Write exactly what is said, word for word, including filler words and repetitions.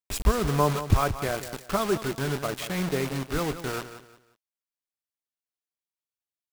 Spur of the Moment podcast is proudly presented by Shane Dagan, Realtor.